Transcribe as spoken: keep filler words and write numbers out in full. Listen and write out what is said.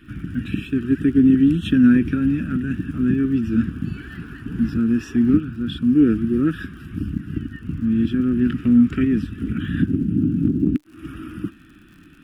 Oczywiście wy tego nie widzicie na ekranie, ale, ale ja widzę. Zarysy gór, zresztą byłem w górach. Jezioro Wielka Łąka jest w górach.